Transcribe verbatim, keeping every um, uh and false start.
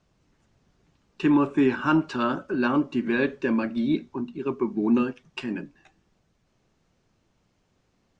Timothy Hunter lernt die Welt der Magie und ihre Bewohner kennen.